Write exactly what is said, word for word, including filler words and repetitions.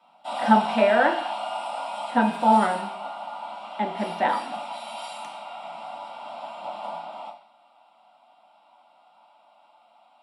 compare, conform, and confound.